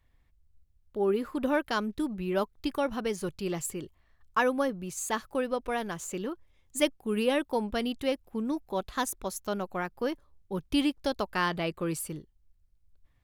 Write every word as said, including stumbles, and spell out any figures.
পৰিশোধৰ কামটো বিৰক্তিকৰভাৱে জটিল আছিল আৰু মই বিশ্বাস কৰিব পৰা নাছিলো যে কুৰিয়াৰ কোম্পানীটোৱে কোনো কথা স্পষ্ট নকৰাকৈ অতিৰিক্ত টকা আদায় কৰিছিল।